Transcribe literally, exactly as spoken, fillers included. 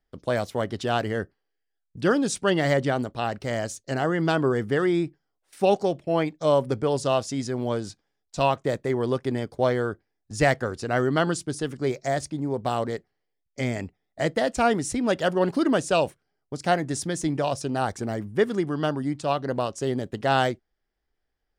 the playoffs before I get you out of here. During the spring, I had you on the podcast, and I remember a very focal point of the Bills offseason was talk that they were looking to acquire Zach Ertz. And I remember specifically asking you about it. And at that time, it seemed like everyone, including myself, was kind of dismissing Dawson Knox. And I vividly remember you talking about saying that the guy